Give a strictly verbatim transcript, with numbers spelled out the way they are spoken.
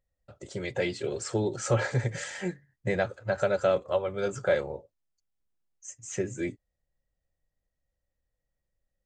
って決めた以上、そう、それね、な、なかなかあんまり無駄遣いもせせず、